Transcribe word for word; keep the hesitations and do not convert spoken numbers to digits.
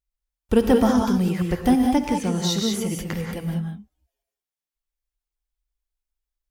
Проте багато моїх питань так і залишилися відкритими.